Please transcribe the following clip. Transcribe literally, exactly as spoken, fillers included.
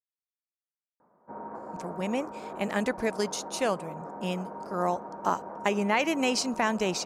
for women and underprivileged children in Girl Up, a United Nations Foundation